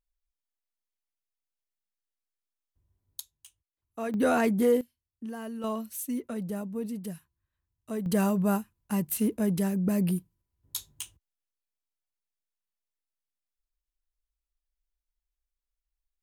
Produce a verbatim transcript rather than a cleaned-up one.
Ọjọ́ Ajé la lọ sí ọjà Bódìjà, ọjà Ọba àti ọjà Gbági.